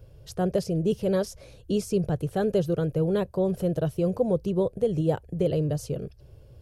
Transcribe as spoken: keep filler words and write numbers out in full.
manifestantes indígenas y simpatizantes durante una concentración con motivo del día de la invasión.